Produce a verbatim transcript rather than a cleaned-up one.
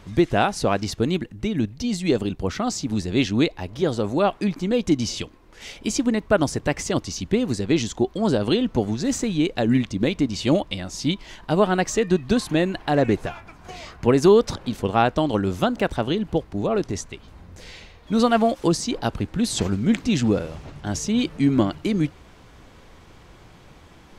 bêta sera disponible dès le dix-huit avril prochain si vous avez joué à Gears of War Ultimate Edition. Et si vous n'êtes pas dans cet accès anticipé, vous avez jusqu'au onze avril pour vous essayer à l'Ultimate Edition et ainsi avoir un accès de deux semaines à la bêta. Pour les autres, il faudra attendre le vingt-quatre avril pour pouvoir le tester. Nous en avons aussi appris plus sur le multijoueur. Ainsi, humains et mutants